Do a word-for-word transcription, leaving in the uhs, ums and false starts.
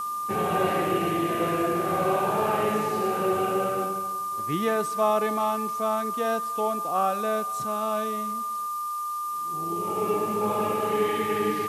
Wie es war im Anfang, jetzt und alle Zeit.